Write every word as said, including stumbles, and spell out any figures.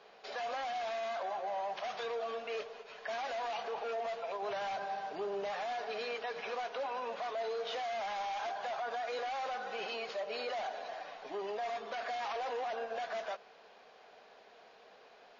سماؤه فطر به كان وعده مفعولا إن هذه تذكرة فمن شاء اتخذ إلى ربه سبيلا إن ربك يعلم أنك